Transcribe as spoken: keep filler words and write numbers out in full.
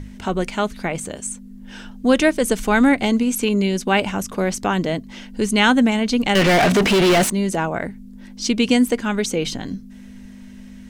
public health crisis. Woodruff is a former N B C News White House correspondent who's now the managing editor of the P B S NewsHour. She begins the conversation.